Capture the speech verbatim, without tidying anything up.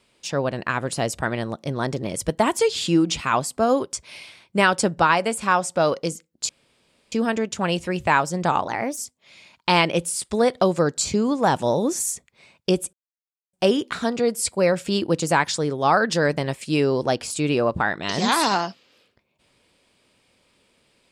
sure what an average size apartment in, in London is, but that's a huge houseboat. Now, to buy this houseboat is two hundred twenty-three thousand dollars, and it's split over two levels. It's eight hundred square feet, which is actually larger than a few like studio apartments. Yeah.